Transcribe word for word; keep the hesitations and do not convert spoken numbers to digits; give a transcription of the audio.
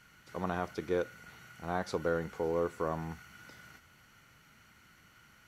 I'm going to have to get an axle bearing puller from